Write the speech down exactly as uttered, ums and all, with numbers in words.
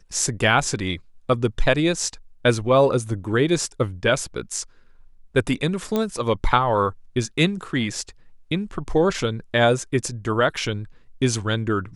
sagacity of the pettiest as well as the greatest of despots, that the influence of a power is increased in proportion as its direction is rendered